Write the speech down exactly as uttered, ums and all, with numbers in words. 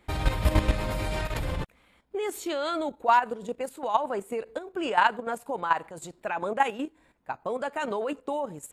Neste ano, o quadro de pessoal vai ser ampliado nas comarcas de Tramandaí, Capão da Canoa e Torres,